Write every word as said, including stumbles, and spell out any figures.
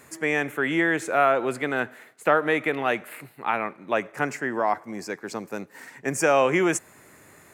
band for years uh, was gonna start making like I don't like country rock music or something, and so he was